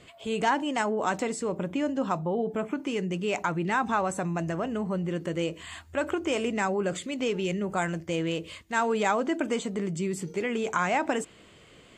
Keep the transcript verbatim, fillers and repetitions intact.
ಹೀಗಾಗಿ ನಾವು ಆಚರಿಸುವ ಪ್ರತಿಯೊಂದು ಹಬ್ಬವೂ ಪ್ರಕೃತಿಯೊಂದಿಗೆ ಅವಿನಾಭಾವ ಸಂಬಂಧವನ್ನು ಹೊಂದಿರುತ್ತದೆ. ಪ್ರಕೃತಿಯಲ್ಲಿ ನಾವು ಲಕ್ಷ್ಮೀ ದೇವಿಯನ್ನು ಕಾಣುತ್ತೇವೆ. ನಾವು ಯಾವುದೇ ಪ್ರದೇಶದಲ್ಲಿ ಜೀವಿಸುತ್ತಿರಲಿ, ಆಯಾ ಪರಿಸ್ಥಿತಿ